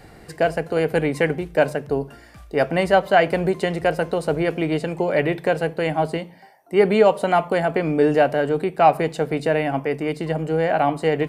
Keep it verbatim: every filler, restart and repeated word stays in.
कर सकते हो या फिर रीसेट भी कर सकते हो। तो ये अपने हिसाब से आइकन भी चेंज कर सकते हो, सभी एप्लीकेशन को एडिट कर सकते हो यहाँ से। तो ये भी ऑप्शन आपको यहाँ पे मिल जाता है, जो कि काफ़ी अच्छा फीचर है यहाँ पे। तो ये चीज़ हम जो है आराम से एडिट